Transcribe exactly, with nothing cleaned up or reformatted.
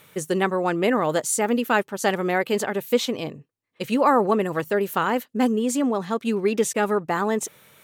is the number one mineral that seventy-five percent of Americans are deficient in. If you are a woman over thirty-five, magnesium will help you rediscover balance